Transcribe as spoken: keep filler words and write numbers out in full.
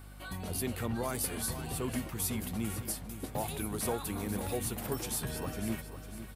As income rises, so do perceived needs, often resulting in impulsive purchases like a new